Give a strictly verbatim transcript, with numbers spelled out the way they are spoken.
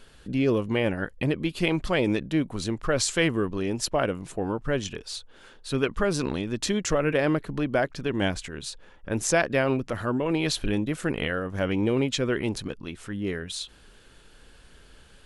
deal of manner, and it became plain that Duke was impressed favorably in spite of former prejudice, so that presently the two trotted amicably back to their masters, and sat down with the harmonious but indifferent air of having known each other intimately for years.